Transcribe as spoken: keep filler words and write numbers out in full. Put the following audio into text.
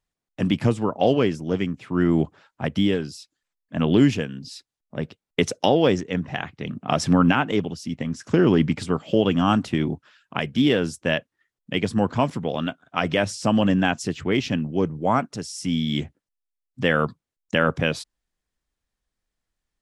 And because we're always living through ideas and illusions, like it's always impacting us, and we're not able to see things clearly because we're holding on to ideas that make us more comfortable. And I guess someone in that situation would want to see their therapist